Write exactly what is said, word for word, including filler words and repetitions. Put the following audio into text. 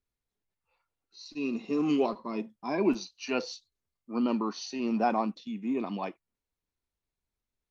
seeing him walk by, I was just remember seeing that on T V, and I'm like,